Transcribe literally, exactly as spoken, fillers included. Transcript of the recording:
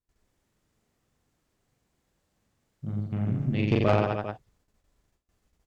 Ujú. ¿Y qué pasa?